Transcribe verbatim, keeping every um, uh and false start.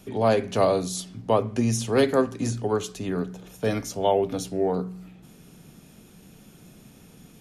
like jazz, but this record is oversteered. Thanks Loudness War.